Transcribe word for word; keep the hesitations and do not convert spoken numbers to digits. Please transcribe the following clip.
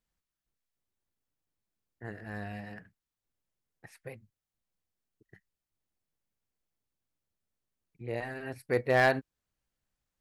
Heeh. Sepeda, ya sepedaan